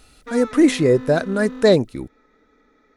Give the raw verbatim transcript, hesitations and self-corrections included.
I appreciate that, and I thank you.